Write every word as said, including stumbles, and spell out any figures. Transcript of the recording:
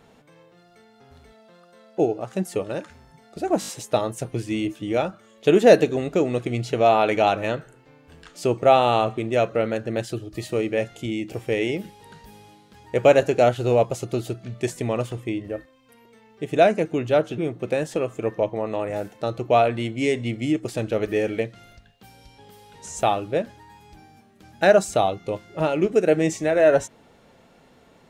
Oh, attenzione. Cos'è questa stanza così figa? Cioè lui ci ha detto che comunque è uno che vinceva le gare, eh? Sopra, quindi ha probabilmente messo tutti i suoi vecchi trofei. E poi ha detto che ha, lasciato, ha passato il, suo, il testimone a suo figlio. If you like a cool judge, lui in potenza lo offrirò Pokémon. No, niente. Tanto qua gli V e gli V possiamo già vederli. Salve. Aeroassalto. Ah, lui potrebbe insegnare aeroassalto.